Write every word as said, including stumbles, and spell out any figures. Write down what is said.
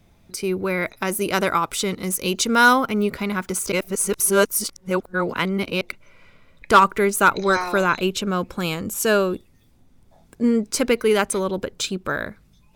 to, whereas the other option is H M O, and you kind of have to stay with doctors that work wow. for that H M O plan. So typically that's a little bit cheaper.